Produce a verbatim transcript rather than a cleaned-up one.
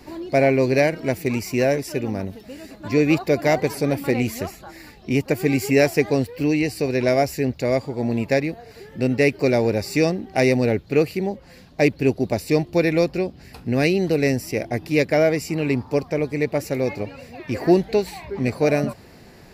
para lograr la felicidad del ser humano. Yo he visto acá personas felices y esta felicidad se construye sobre la base de un trabajo comunitario donde hay colaboración, hay amor al prójimo, hay preocupación por el otro, no hay indolencia. Aquí a cada vecino le importa lo que le pasa al otro y juntos mejoran